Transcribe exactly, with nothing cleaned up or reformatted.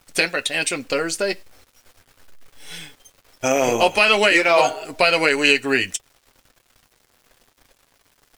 Temper Tantrum Thursday? Oh, oh by the way, you know, uh, by the way, we agreed.